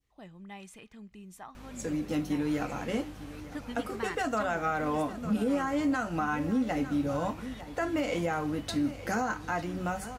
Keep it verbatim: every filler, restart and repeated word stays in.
Khỏe hôm nay sẽ thông tin rõ hơn. Quý vị và các bạn, Aku biết đó là